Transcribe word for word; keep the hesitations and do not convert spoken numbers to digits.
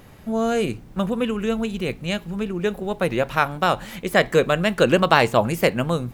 เว้ยมันพูดไม่รู้เรื่องว่าอีเด็กเนี้ยกูพูดไม่รู้เรื่องกูว่าไปเดี๋ยวจะพังเปล่าไอสัตว์เกิดมันแม่งเกิดเรื่องมาบ่ายสองนี่เสร็จนะมึง